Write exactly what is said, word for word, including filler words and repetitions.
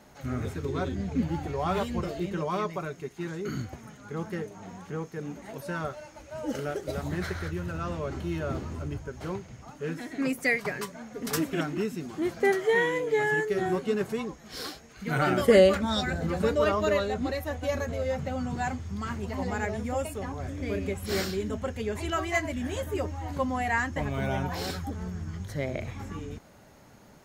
en ese lugar y que lo haga por, y que lo haga para el que quiera ir. Creo que, creo que, o sea, la, la mente que Dios le ha dado aquí a, a mister John es, mister John es grandísima. mister John, John. Así que no tiene fin. Yo cuando sí. voy, por, yo cuando voy por, el, por esas tierras, digo yo, este es un lugar mágico, maravilloso, sí. porque sí es lindo, porque yo sí lo vi desde el inicio, como era antes. Como era antes. Sí.